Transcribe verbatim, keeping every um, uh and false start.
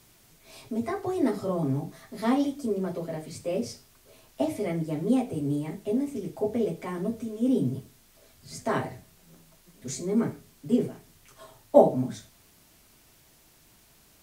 Μετά από ένα χρόνο, Γάλλοι κινηματογραφιστές έφεραν για μία ταινία ένα θηλυκό πελεκάνο, την Ειρήνη. Στάρ του σινεμά, ντίβα. Όμως,